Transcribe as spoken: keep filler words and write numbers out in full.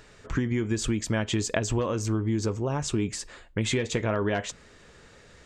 preview of this week's matches as well as the reviews of last week's. Make sure you guys check out our reaction.